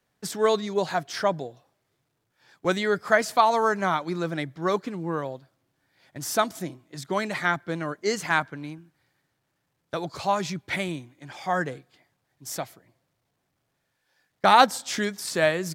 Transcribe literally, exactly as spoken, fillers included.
this world you will have trouble. Whether you're a Christ follower or not, we live in a broken world, and something is going to happen or is happening that will cause you pain and heartache and suffering. God's truth says